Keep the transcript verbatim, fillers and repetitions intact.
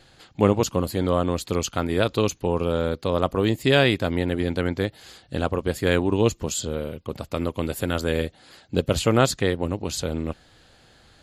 bueno, pues conociendo a nuestros candidatos por eh, toda la provincia y también, evidentemente, en la propia ciudad de Burgos, pues eh, contactando con decenas de, de personas que, bueno, pues eh,